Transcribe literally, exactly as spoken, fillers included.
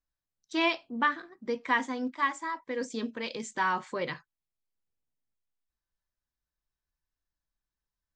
que va de casa en casa, pero siempre está afuera.